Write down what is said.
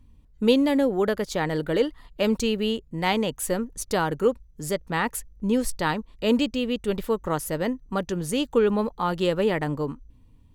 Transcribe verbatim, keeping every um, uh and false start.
மின்னணு ஊடக சேனல்களில் M T V, nine X M, star group, set maths, news time, என் D T V twenty four cross seven மற்றும் ஜீ குழுமம் ஆகியவை அடங்கும்.